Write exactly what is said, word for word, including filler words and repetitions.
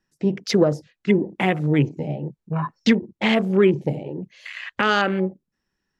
speak to us through everything, yeah. through everything. Um,